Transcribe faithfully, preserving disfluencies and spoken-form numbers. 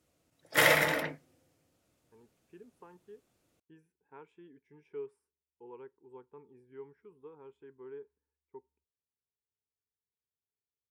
Yani film sanki biz her şeyi üçüncü şahıs olarak uzaktan izliyormuşuz da her şey böyle çok